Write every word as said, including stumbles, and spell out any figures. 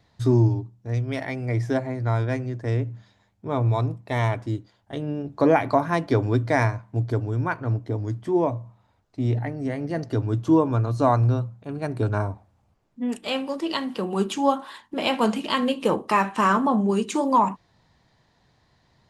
Dù đấy, mẹ anh ngày xưa hay nói với anh như thế. Nhưng mà món cà thì anh còn lại có hai kiểu muối cà, một kiểu muối mặn và một kiểu muối chua. Thì anh thì anh thích ăn kiểu muối chua mà nó giòn cơ. Em thích ăn kiểu nào? Ừ, em cũng thích ăn kiểu muối chua, mà em còn thích ăn cái kiểu cà pháo mà muối chua ngọt.